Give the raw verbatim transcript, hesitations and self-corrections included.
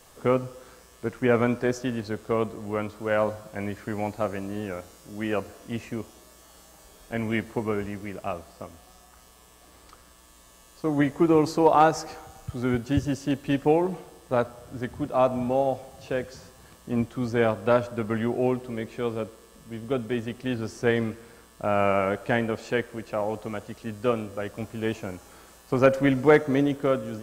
code, but we haven't tested if the code runs well and if we won't have any uh, weird issue. And we probably will have some. So we could also ask to the G C C people that they could add more checks into their dash W all to make sure that we've got basically the same uh, kind of check which are automatically done by compilation. So that will break many code using